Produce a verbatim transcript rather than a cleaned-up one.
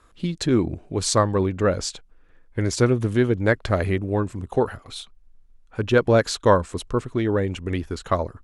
He, too, was somberly dressed, and instead of the vivid necktie he had worn from the courthouse, a jet-black scarf was perfectly arranged beneath his collar.